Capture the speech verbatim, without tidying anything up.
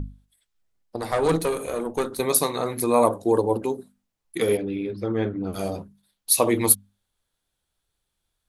انا حاولت، انا كنت مثلا انزل العب كوره برضو، يعني زمان آه، اصحابي مثلا